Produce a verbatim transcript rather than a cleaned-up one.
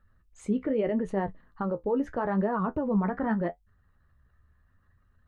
சீக்கிரம் இறங்கு சார், அங்க போலீஸ்காரங்க ஆட்டோவை மடக்குறாங்க.